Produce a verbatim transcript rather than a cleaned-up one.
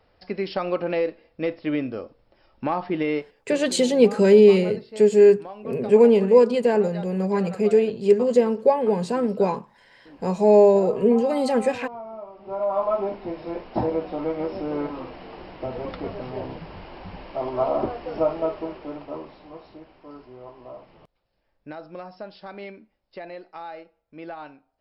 就是其实你可以，就是如果你落地在伦敦的话，你可以就一路这样逛，往上逛。然后，你如果你想去海，নাজমুল হাসান Shamim, channel I, Milan.